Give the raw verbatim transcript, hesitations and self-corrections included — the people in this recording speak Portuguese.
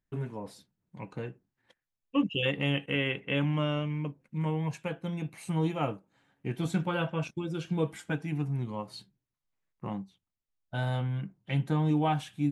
do negócio, ok? Pronto, é, é, é é uma, uma- uma- um aspecto da minha personalidade. Eu estou sempre a olhar para as coisas com uma perspectiva de negócio. Pronto. Ahm, então eu acho que